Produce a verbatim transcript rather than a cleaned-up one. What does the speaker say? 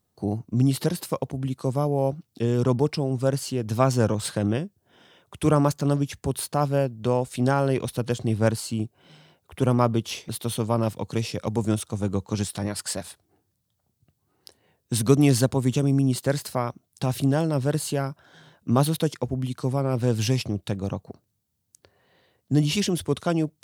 ministerstwo opublikowało roboczą wersję dwa zero schemy, która ma stanowić podstawę do finalnej, ostatecznej wersji, która ma być stosowana w okresie obowiązkowego korzystania z K S E F. Zgodnie z zapowiedziami ministerstwa, ta finalna wersja ma zostać opublikowana we wrześniu tego roku. Na dzisiejszym spotkaniu